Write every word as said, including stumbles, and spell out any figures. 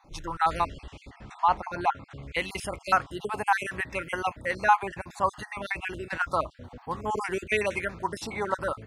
ാകാം. മാത്രമല്ല, ഡൽഹി സർക്കാർ ഇരുപതിനായിരം ലിറ്റർ വെള്ളം എല്ലാ വീട്ടിലും സൗജന്യമായി നൽകുന്നിടത്ത് മുന്നൂറ് രൂപയിലധികം കുടിശ്ശികയുള്ളത്